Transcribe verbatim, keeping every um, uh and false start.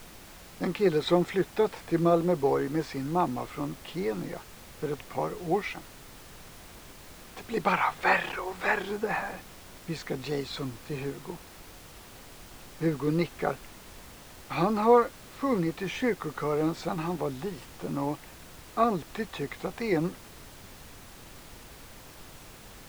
En kille som flyttat till Malmöborg med sin mamma från Kenya för ett par år sedan. Det blir bara värre och värre det här, viskar Jason till Hugo. Hugo nickar. Han har sjungit i kyrkokören sedan han var liten och alltid tyckt att det är en...